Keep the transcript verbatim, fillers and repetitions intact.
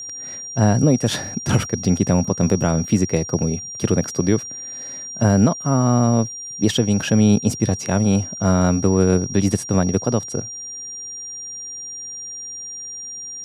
No i też troszkę dzięki temu potem wybrałem fizykę jako mój kierunek studiów. No a jeszcze większymi inspiracjami były, byli zdecydowanie wykładowcy.